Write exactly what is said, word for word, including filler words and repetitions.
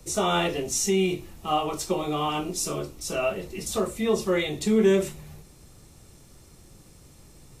inside and see uh, what's going on. So it's, uh, it, it sort of feels very intuitive.